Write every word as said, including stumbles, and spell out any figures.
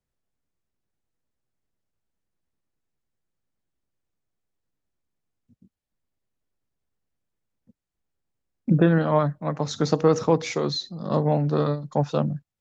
Des nuits, ouais, ouais, parce que ça peut être autre chose avant de confirmer.